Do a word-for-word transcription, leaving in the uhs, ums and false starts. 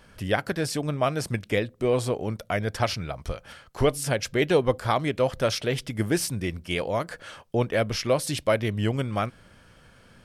Die Jacke des jungen Mannes mit Geldbörse und eine Taschenlampe. Kurze Zeit später überkam jedoch das schlechte Gewissen den Georg und er beschloss, sich bei dem jungen Mann